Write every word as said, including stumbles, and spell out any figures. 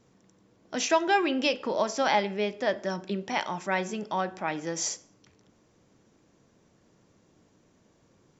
a stronger ringgit could also alleviate the impact of rising oil prices